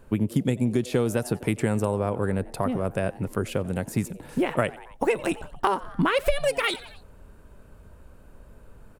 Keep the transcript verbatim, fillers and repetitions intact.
we can keep making good shows. That's what Patreon's all about. We're going to talk yeah. about that in the first show of the next season. Yeah. All right. Okay, wait. Uh, My Family Guy.